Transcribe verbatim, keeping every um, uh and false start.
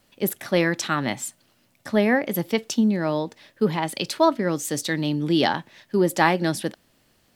is Claire Thomas. Claire is a fifteen-year-old who has a twelve-year-old sister named Leah, who was diagnosed with